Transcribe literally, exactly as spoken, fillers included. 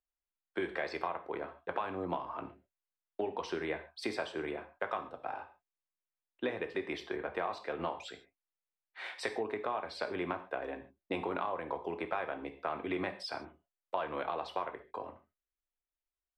Pyyhkäisi varpuja ja painui maahan. Ulkosyrjä, sisäsyrjä ja kantapää. Lehdet litistyivät ja askel nousi. Se kulki kaaressa yli mättäiden, niin kuin aurinko kulki päivän mittaan yli metsän, painui alas varvikkoon.